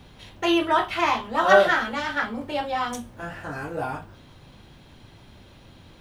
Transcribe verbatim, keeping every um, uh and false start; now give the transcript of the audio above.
เตรียมรถแข่งแล้วอาหารนะอาหารมึงเตรียมยังอาหารเหรอ